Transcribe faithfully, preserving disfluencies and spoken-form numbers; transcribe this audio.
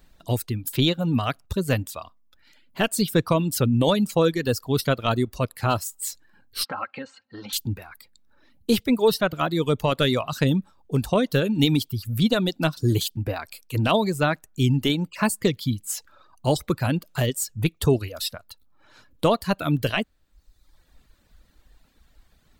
auf dem fairen Markt präsent war. Herzlich willkommen zur neuen Folge des Großstadtradio-Podcasts Starkes Lichtenberg. Ich bin Großstadtradio-Reporter Joachim und heute nehme ich dich wieder mit nach Lichtenberg, genauer gesagt in den Kaskelkiez, auch bekannt als Viktoriastadt. Dort hat am dreizehnten